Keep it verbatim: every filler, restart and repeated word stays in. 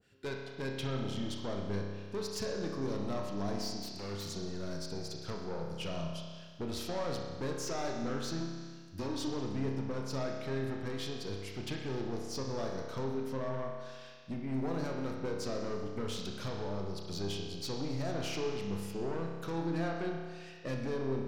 That, that term is used quite a bit. There's technically enough licensed nurses in the United States to cover all the jobs. But as far as bedside nursing, those who want to be at the bedside caring for patients, particularly with something like a COVID phenomenon, you, you want to have enough bedside nurses to cover all those positions. And so we had a shortage before COVID happened, and then when